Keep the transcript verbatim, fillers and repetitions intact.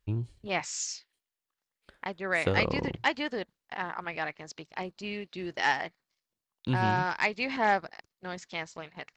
Mm. Yes, I do right. I do the So, I do the uh, oh my God, I can't speak. I do do that. mm-hmm. Uh, I do have noise canceling headphones.